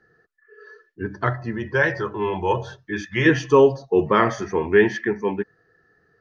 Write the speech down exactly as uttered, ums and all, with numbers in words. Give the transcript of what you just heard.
It aktiviteiteoanbod is gearsteld op basis fan winsken fan de